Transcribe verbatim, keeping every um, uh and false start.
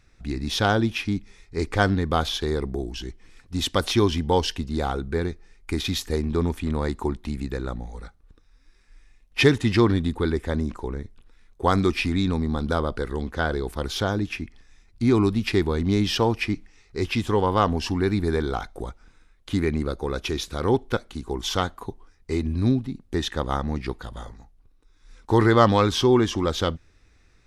vie di salici e canne basse erbose, di spaziosi boschi di albere che si stendono fino ai coltivi della mora. Certi giorni di quelle canicole, quando Cirino mi mandava per roncare o far salici, io lo dicevo ai miei soci e ci trovavamo sulle rive dell'acqua, chi veniva con la cesta rotta, chi col sacco, e nudi pescavamo e giocavamo. Correvamo al sole sulla sabbia